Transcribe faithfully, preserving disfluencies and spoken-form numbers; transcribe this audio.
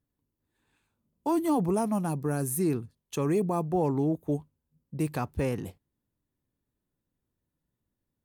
Onye ọbụla nọ na Brazil chọrọ ịgba bọọlụ ụkwụ dị ka Pele.